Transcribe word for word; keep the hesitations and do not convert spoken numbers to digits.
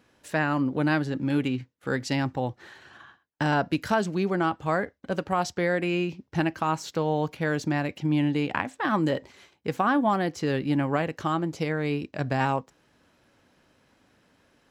found when I was at Moody, for example, uh, because we were not part of the Prosperity Pentecostal charismatic community, I found that if I wanted to, you know, write a commentary about